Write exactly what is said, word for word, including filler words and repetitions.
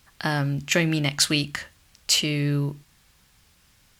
um, join me next week to